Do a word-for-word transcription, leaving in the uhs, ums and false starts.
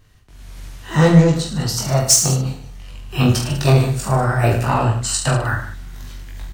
Hundreds must have seen it and taken it for a fallen star.